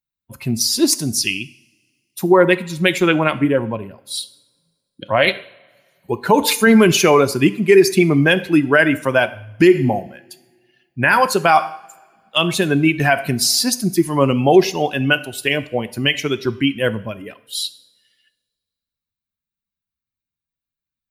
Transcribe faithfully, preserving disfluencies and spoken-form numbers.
of consistency to where they could just make sure they went out and beat everybody else, yeah. right? Well, Coach Freeman showed us that he can get his team mentally ready for that big moment. Now it's about understanding the need to have consistency from an emotional and mental standpoint to make sure that you're beating everybody else.